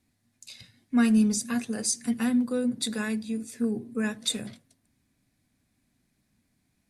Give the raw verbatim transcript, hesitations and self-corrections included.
My name is Atlas and I am going to guide you through Rapture.